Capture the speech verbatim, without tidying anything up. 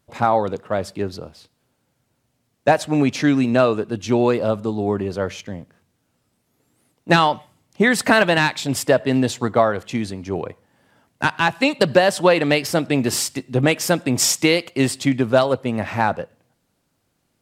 power that Christ gives us. That's when we truly know that the joy of the Lord is our strength. Now, here's kind of an action step in this regard of choosing joy. I think the best way to make something to, st- to make something stick is to developing a habit.